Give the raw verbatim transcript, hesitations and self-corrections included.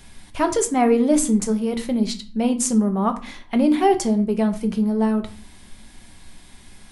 Countess Mary listened till he had finished, made some remark, and in her turn began thinking aloud.